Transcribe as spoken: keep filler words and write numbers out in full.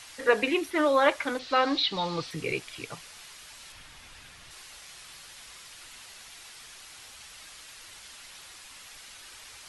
Bilimsel olarak kanıtlanmış mı olması gerekiyor?